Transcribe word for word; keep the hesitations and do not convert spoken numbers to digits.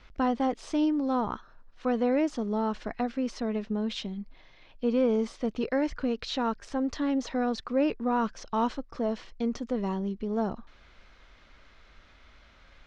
By that same law, for there is a law for every sort of motion, it is that the earthquake shock sometimes hurls great rocks off a cliff into the valley below.